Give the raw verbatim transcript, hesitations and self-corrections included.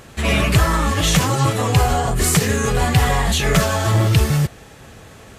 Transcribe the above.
We're gonna show the world the supernatural.